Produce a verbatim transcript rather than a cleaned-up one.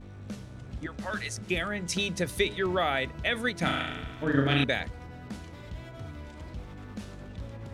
Your part is guaranteed to fit your ride every time or your money back.